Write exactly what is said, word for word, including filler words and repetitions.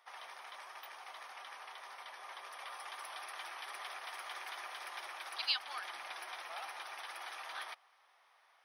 Give me a horn.